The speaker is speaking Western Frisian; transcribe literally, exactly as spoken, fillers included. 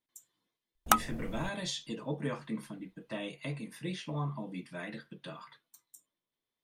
Yn febrewaris is de oprjochting fan dy partij ek yn Fryslân al wiidweidich betocht.